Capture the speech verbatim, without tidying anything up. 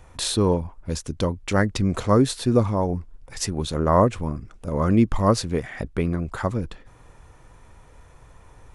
saw, as the dog dragged him close to the hole, that it was a large one, though only part of it had been uncovered.